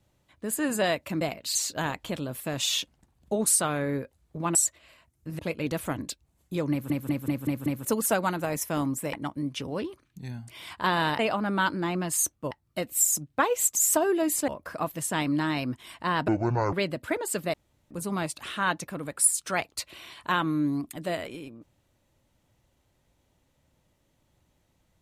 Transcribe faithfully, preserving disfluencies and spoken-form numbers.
This is a combat uh, kettle of fish. Also, one is completely different. You'll never, never, never, never, never, never. It's also one of those films that not enjoy. Yeah. Uh, on a Martin Amis book. It's based so loosely on a book of the same name. Uh, but when I read the premise of that, it was almost hard to kind of extract um, the...